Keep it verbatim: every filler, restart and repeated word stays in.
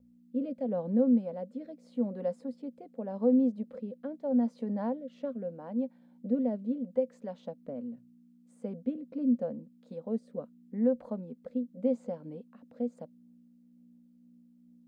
Il est alors nommé à la direction de la Société pour la remise du prix international Charlemagne de la ville d'Aix-la-Chapelle. C'est Bill Clinton qui reçoit le premier prix décerné après sa